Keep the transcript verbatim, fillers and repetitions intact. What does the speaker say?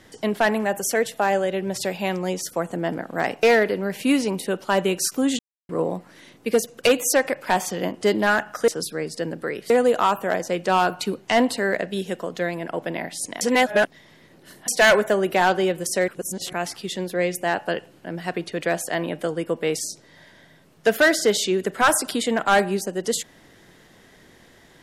in finding that the search violated Mister Hanley's Fourth Amendment right. Erred in refusing to apply the exclusion rule because Eighth Circuit precedent did not clearly, as raised in the brief, clearly authorize a dog to enter a vehicle during an open-air sniff. Start with the legality of the search. Prosecutions raised that, but I'm happy to address any of the legal base. The first issue, the prosecution argues that the district